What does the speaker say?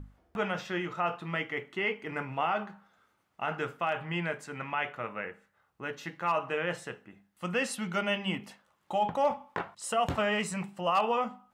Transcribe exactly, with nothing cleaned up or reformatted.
I'm gonna show you how to make a cake in a mug under five minutes in the microwave. Let's check out the recipe. For this we're gonna need cocoa, self-raising flour,